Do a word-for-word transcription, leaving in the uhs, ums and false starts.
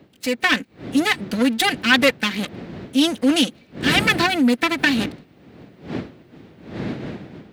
ᱪᱮᱛᱟᱱ ᱤᱧᱟᱹᱜ ᱫᱷᱳᱨᱡᱳᱧ ᱟᱫᱮᱫ ᱛᱟᱦᱮᱸ ᱾ ᱤᱧ ᱩᱱᱤ ᱟᱭᱢᱟ ᱫᱷᱟᱣᱤᱧ ᱢᱮᱛᱟᱫᱮ ᱛᱟᱦᱮᱸ